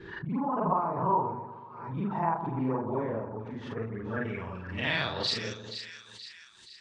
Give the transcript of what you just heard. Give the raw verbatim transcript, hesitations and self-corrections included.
If you want to buy a home, you have to be aware of what you spend your money on. Now, let's